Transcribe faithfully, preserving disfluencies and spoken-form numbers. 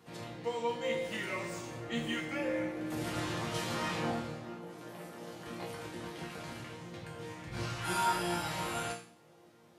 Follow me, heroes, if you dare!